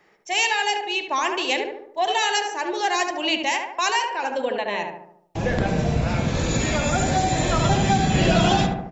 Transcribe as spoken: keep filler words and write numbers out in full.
செயலாளர் பி பாண்டியன், பொருளாளர் சண்முகராஜ் உள்ளிட்ட பலர் கலந்து கொண்டனர்.